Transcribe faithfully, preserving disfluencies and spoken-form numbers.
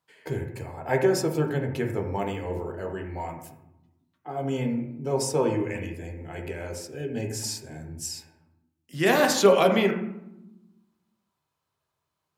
Good God. I guess if they're going to give the money over every month, I mean, they'll sell you anything, I guess. It makes sense. Yeah, so I mean,